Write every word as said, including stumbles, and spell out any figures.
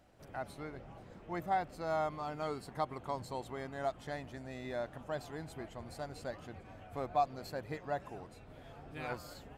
Absolutely. We've had, um, I know there's a couple of consoles we ended up changing the uh, compressor in switch on the center section for a button that said hit records. Yeah. There's